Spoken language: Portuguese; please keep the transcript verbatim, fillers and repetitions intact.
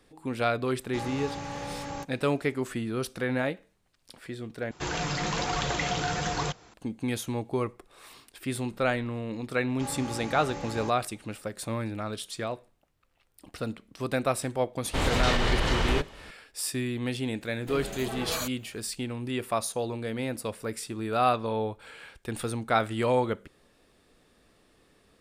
com já dois, três dias. Então o que é que eu fiz? Hoje treinei, fiz um treino, conheço o meu corpo, fiz um treino, um treino muito simples em casa, com os elásticos, mas flexões, nada de especial. Portanto, vou tentar sempre ao conseguir treinar uma vez por dia. Se, imaginem, treino dois, três dias seguidos, a seguir um dia faço só alongamentos, ou flexibilidade, ou tento fazer um bocado de yoga.